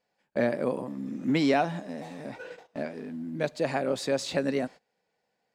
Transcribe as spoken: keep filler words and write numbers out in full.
Eh, och Mia eh, mötte jag här och så jag känner igen